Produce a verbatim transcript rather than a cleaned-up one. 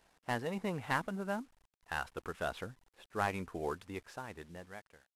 "Has anything happened to them?" asked the professor, striding towards the excited Ned Rector.